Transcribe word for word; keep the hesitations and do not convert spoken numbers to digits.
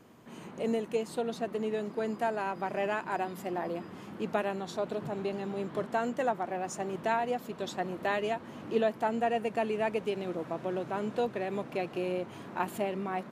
en el que solo se ha tenido en cuenta la barrera arancelaria. Y para nosotros también es muy importante las barreras sanitarias, fitosanitarias y los estándares de calidad que tiene Europa. Por lo tanto, creemos que hay que hacer más